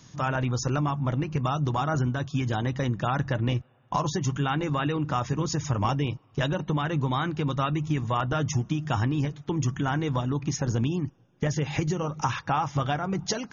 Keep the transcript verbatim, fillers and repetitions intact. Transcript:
सल्लल्लाहु अलैहि वसल्लम आप मरने के बाद दोबारा जिंदा किए जाने का इनकार करने और उसे झुटलाने वाले उन काफिरों से फरमा दें कि अगर तुम्हारे गुमान के मुताबिक ये वादा झूठी कहानी है तो तुम झुटलाने वालों की सरजमीन जैसे हिज्र और अहकाफ वगैरह में चल